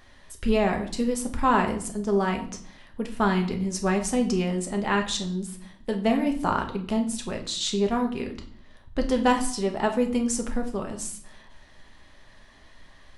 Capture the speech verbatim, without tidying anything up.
Pierre, to his surprise and delight, would find in his wife's ideas and actions the very thought against which she had argued, but divested of everything superfluous,